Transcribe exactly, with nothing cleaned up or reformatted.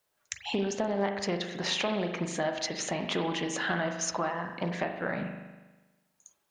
He was then elected for the strongly Conservative Saint George's, Hanover Square, in February.